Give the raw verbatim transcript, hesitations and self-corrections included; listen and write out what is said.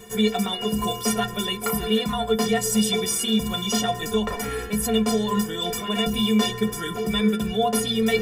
The amount of cups that relates to the amount of yeses you received when you shouted up. It's an important rule. Whenever you make a brew, remember the more tea you make